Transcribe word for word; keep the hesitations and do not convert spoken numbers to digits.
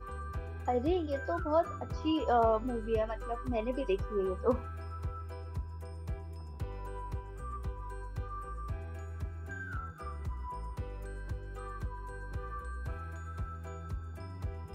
अरे ये तो बहुत अच्छी मूवी है, मतलब मैंने भी देखी है ये तो।